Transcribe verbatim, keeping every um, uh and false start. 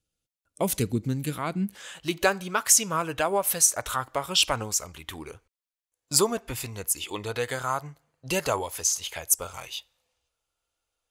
Auf der Goodman-Geraden liegt dann die maximale dauerfest ertragbare Spannungsamplitude. Somit befindet sich unter der Geraden der Dauerfestigkeitsbereich.